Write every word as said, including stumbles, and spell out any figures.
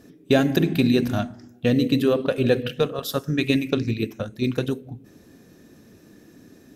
यांत्रिक के लिए था, यानी कि जो आपका इलेक्ट्रिकल और साथ में मैकेनिकल के लिए था। तो इनका जो